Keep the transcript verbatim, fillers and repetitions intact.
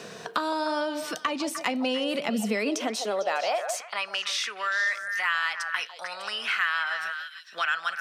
Of, I just, I made, I was very intentional about it, and I made sure that I only have one-on-one